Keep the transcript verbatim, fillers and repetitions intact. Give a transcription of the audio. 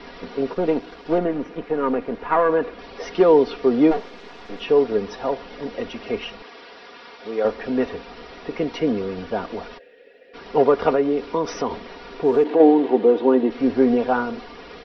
including women's economic empowerment, skills for youth, and children's health and education. We are committed to continuing that work. On va travailler ensemble pour répondre aux besoins des plus vulnérables